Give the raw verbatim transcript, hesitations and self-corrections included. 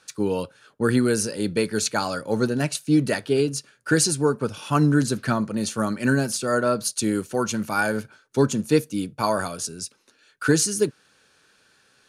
school, where he was a Baker Scholar. Over the next few decades, Chris has worked with hundreds of companies, from internet startups to Fortune five, Fortune fifty powerhouses. Chris is the